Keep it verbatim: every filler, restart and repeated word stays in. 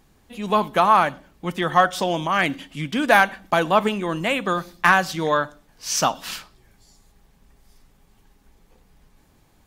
you love God with your heart, soul, and mind. You do that by loving your neighbor as yourself.